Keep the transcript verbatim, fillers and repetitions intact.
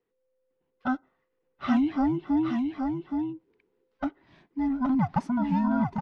あ、はいはいはいはいはいはい。あ、なるほど、なんかその辺は